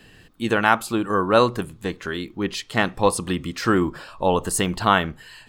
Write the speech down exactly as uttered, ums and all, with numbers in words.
either an absolute or a relative victory, which can't possibly be true all at the same time.